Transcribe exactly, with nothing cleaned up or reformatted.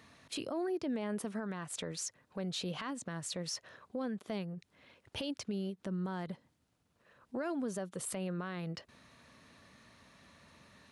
She only demands of her masters, when she has masters, one thing: paint me the mud. Rome was of the same mind.